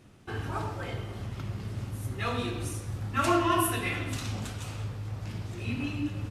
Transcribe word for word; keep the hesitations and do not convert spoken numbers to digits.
Brooklyn. It's no use. No one wants to dance. Maybe